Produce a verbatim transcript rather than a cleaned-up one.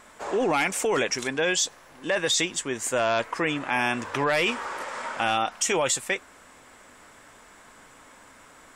All round, four electric windows, leather seats with uh, cream and grey, uh, two Isofix,